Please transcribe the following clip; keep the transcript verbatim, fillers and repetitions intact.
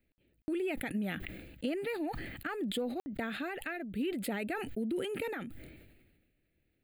ᱠᱩᱞᱤ ᱟᱠᱟᱫ ᱢᱮᱭᱟ, ᱮᱱᱨᱮᱦᱚᱸ ᱟᱢ ᱡᱚᱦᱚᱲ ᱰᱟᱦᱟᱨ ᱟᱨ ᱵᱷᱤᱲ ᱡᱟᱭᱜᱟᱢ ᱩᱫᱩᱜ ᱟᱹᱧ ᱠᱟᱱᱟᱢ᱾